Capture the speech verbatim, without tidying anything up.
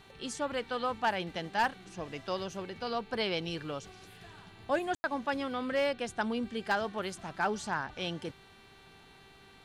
y sobre todo para intentar, sobre todo, sobre todo, prevenirlos. Hoy nos acompaña un hombre que está muy implicado por esta causa, en que